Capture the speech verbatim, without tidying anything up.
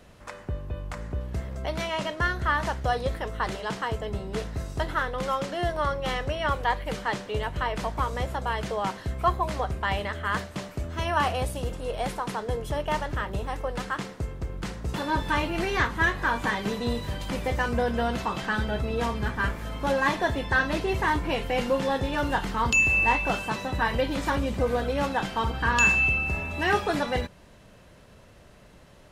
เป็นยังไงกันบ้างคะกับตัวยึดเข็มขัดนิรภัยตัวนี้ปัญหาน้องๆดื้องอแงไม่ยอมรัดเข็มขัดนิรภัยเพราะความไม่สบายตัวก็คงหมดไปนะคะให้ วาย เอ ซี ที เอส สอง สาม หนึ่ง ช่วยแก้ปัญหานี้ให้คุณนะคะสำหรับใครที่ไม่อยากพลาดข่าวสารดีๆกิจกรรมโดนๆของทางรถนิยมนะคะกดไลค์กดติดตามได้ที่แฟนเพจ Facebook รถนิยม ดอท คอม และกด ซับสไครบ์ ได้ที่ช่อง ยูทูบ รถนิยม ดอท คอม ค่ะไม่ว่าคุณจะเป็น